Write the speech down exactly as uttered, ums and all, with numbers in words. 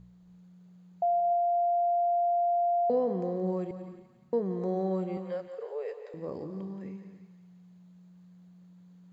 О море, о море накроет волной.